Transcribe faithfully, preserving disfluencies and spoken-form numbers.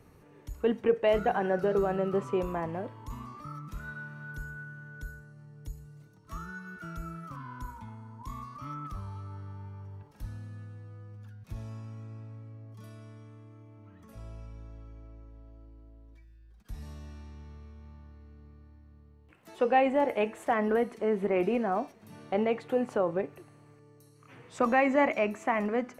We'll prepare the another one in the same manner. So guys, our egg sandwich is ready now, and next we'll serve it. So guys, our egg sandwich